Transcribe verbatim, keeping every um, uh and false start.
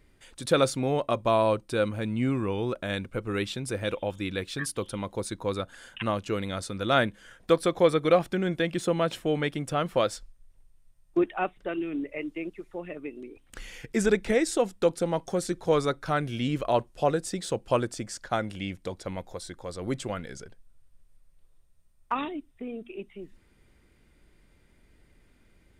To tell us more about um, her new role and preparations ahead of the elections, Doctor Makhosi Khoza now joining us on the line. Doctor Khoza, good afternoon. Thank you so much for making time for us. Good afternoon, and thank you for having me. Is it a case of Doctor Makhosi Khoza can't leave out politics, or politics can't leave Doctor Makhosi Khoza? Which one is it? I think it is